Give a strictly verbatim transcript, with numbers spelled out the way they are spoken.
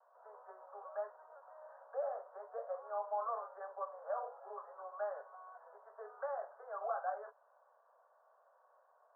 méje tó mẹ́sì bẹ́ẹ̀ gẹ́gẹ́ ẹ̀yin ọmọ ọlọ́run jẹ́ ń gbọ́ mi ẹ ó kúrò nínú mẹ́ẹ̀ it is a mẹ́ẹ̀ kéèyàn wà láyé.